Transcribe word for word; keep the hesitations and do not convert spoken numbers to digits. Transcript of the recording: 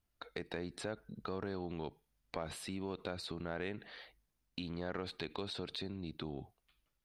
eta hitzak gaur egungo pasibotasunaren inarrosteko sortzen ditugu.